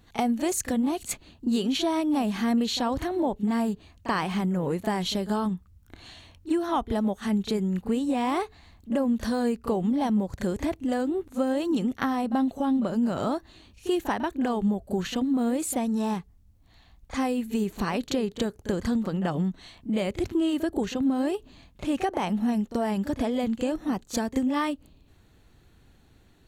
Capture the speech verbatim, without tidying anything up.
em vê i ét Connect diễn ra ngày hai mươi sáu tháng một này tại Hà Nội và Sài Gòn. Du học là một hành trình quý giá, đồng thời cũng là một thử thách lớn với những ai băn khoăn bỡ ngỡ khi phải bắt đầu một cuộc sống mới xa nhà. Thay vì phải trầy trật tự thân vận động để thích nghi với cuộc sống mới, thì các bạn hoàn toàn có thể lên kế hoạch cho tương lai.